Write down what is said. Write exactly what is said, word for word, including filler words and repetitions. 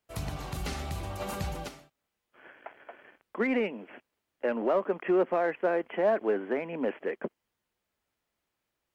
Greetings, and welcome to a Fireside Chat with Zany Mystic.